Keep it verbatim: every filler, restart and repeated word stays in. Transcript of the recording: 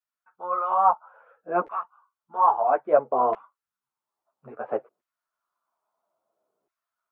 ปลอแล้วก็มอหอเจียมปอนี่ก็ใส่